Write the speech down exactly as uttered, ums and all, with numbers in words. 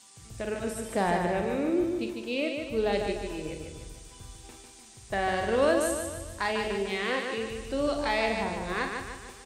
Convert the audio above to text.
terus garam dikit, gula dikit, terus airnya itu air hangat